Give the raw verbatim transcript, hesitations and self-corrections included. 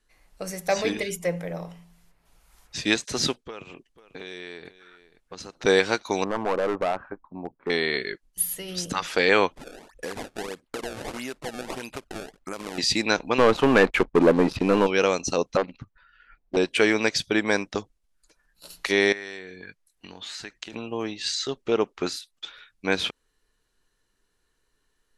O sea, está muy Sí, triste, pero sí está súper, eh, o sea, te deja con una moral baja, como que está sí, feo. Este, pero sí, yo también siento que la medicina, bueno, es un hecho, pues la medicina no hubiera avanzado tanto. De hecho, hay un experimento que no sé quién lo hizo, pero pues me